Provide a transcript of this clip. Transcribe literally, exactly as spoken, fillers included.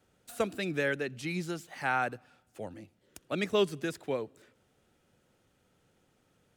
something there that Jesus had for me. Let me close with this quote.